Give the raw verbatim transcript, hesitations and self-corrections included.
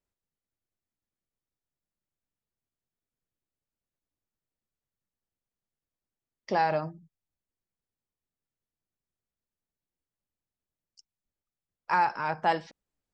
Claro. A, a tal